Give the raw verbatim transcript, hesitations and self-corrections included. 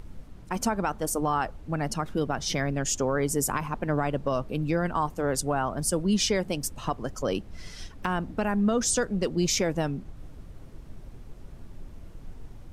I talk about this a lot when I talk to people about sharing their stories, is I happen to write a book and you're an author as well. And so we share things publicly. Um, but I'm most certain that we share them